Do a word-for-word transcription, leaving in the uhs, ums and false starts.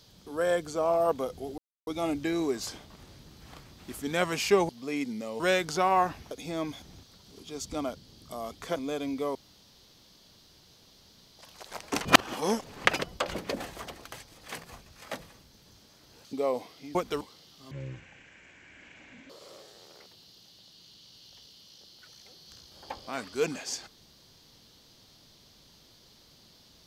regs are, but what we're gonna do is, if you're never sure what bleeding though, regs are, let him, we're just gonna uh, cut and let him go. Oh. Go. Put the. Um, my goodness.